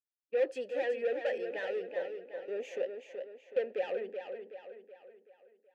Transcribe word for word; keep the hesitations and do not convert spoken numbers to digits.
有几天原本应该运动，有选先不要运动。